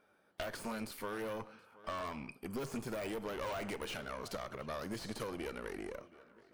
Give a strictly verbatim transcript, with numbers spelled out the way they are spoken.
excellence for real. Um, if you listen to that, you'll be like, oh, I get what Chanel was talking about. Like, this could totally be on the radio.